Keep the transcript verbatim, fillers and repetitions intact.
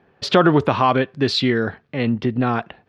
Started with The Hobbit this year and did not